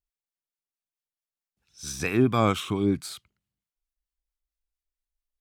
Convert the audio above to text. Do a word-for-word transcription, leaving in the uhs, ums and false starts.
Selber schuld.